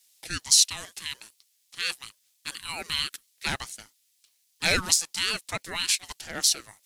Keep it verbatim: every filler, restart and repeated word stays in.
to the stone pavement, pavement in Almag, Tabitha. A was the day of preparation of the Passover.